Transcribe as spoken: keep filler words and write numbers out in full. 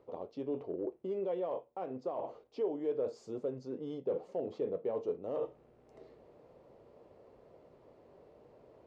导基督徒应该要按照旧约的十分之一的奉献的标准呢？